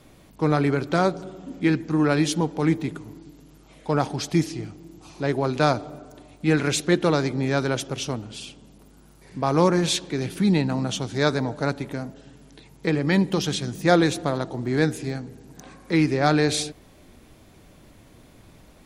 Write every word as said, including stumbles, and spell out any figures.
con la libertad y el pluralismo político, con la justicia, la igualdad y el respeto a la dignidad de las personas. Valores que definen a una sociedad democrática, elementos esenciales para la convivencia e ideales